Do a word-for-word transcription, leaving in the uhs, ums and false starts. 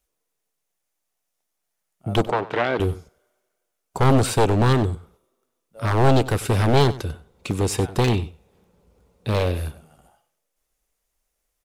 Do contrário, como ser humano, a única ferramenta que você tem é